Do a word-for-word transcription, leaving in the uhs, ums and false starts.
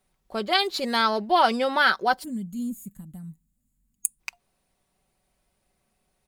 Kwadwo na wɔbɔɔ nnwom a wɔato no din Sikadam.